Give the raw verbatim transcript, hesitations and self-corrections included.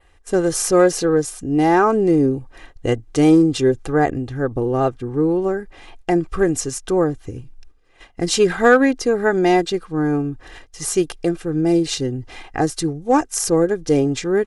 So the sorceress now knew that danger threatened her beloved ruler and Princess Dorothy, and she hurried to her magic room to seek information as to what sort of danger it